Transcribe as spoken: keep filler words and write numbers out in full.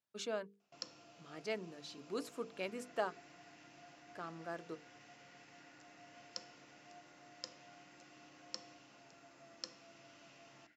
Tuition, म्हाजें नशीबूच फुटकें दिसता. कामगार दोन